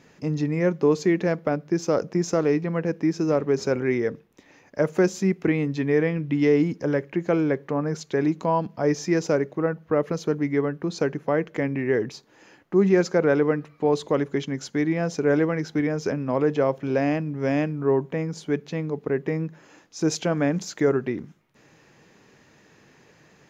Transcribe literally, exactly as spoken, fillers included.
Engineer दो seat है, पैंतीस तीस साल एज लिमिट है, तीस हज़ार रुपये सैलरी है। F S C pre engineering, D A E, electrical, electronics, telecom, I C S R equivalent, preference will be given to certified candidates. Two years का relevant post qualification experience, relevant experience and knowledge of LAN, van, routing, switching, operating system and security.